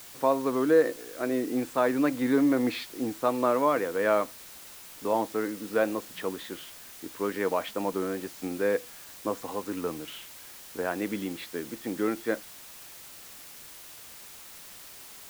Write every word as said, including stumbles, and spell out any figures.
fazla böyle hani inside'ına girilmemiş insanlar var ya, veya Doğan Sarıgüzel nasıl çalışır, bir projeye başlamadan öncesinde nasıl hazırlanır veya ne bileyim işte bütün görüntü